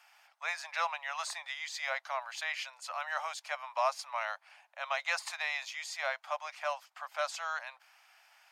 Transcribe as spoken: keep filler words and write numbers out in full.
Ladies and gentlemen, you're listening to U C I Conversations. I'm your host, Kevin Bossenmeyer, and my guest today is U C I Public Health Professor and